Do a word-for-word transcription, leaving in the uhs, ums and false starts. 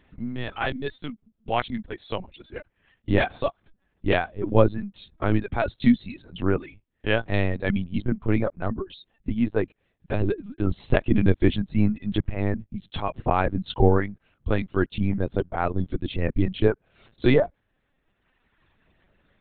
man, I missed him watching him play so much this year. Yeah. It sucked. Yeah, it wasn't, I mean, the past two seasons, really. Yeah. And, I mean, he's been putting up numbers. I think he's, like, second in efficiency in, in Japan. He's top five in scoring, playing for a team that's, like, battling for the championship. So, yeah.